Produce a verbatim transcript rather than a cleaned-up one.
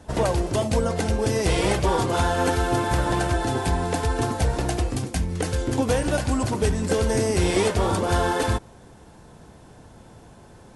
Kubenda kulu kubenda nzole boma.